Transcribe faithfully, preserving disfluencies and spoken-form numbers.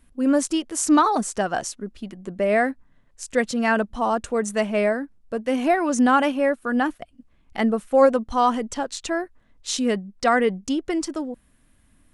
"We must eat the smallest of us," repeated the bear, stretching out a paw towards the hare. But the hare was not a hare for nothing, and before the paw had touched her, she had darted deep into the water.